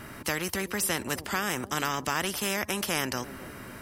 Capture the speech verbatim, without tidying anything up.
thirty-three percent with Prime on all body care and candle.